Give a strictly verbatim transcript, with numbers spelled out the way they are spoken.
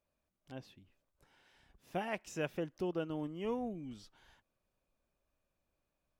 À suivre. Fait que ça fait le tour de nos news.